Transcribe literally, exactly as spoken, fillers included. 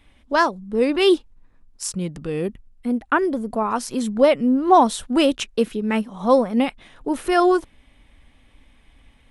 "Well, booby," sneered the bird, "and under the grass is wet moss which, if you make a hole in it, will fill with